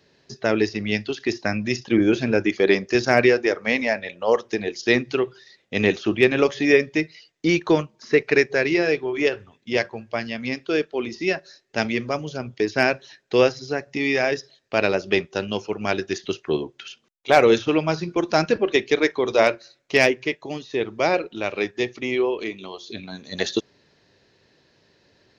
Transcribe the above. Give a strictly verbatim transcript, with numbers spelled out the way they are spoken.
establecimientos que están distribuidos en las diferentes áreas de Armenia, en el norte, en el centro, en el sur y en el occidente, y con Secretaría de Gobierno y acompañamiento de policía, también vamos a empezar todas esas actividades para las ventas no formales de estos productos. Claro, eso es lo más importante porque hay que recordar que hay que conservar la red de frío en, los, en, en estos